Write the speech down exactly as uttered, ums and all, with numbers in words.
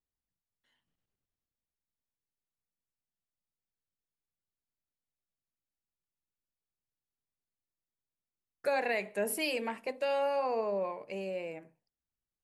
Correcto, sí, más que todo.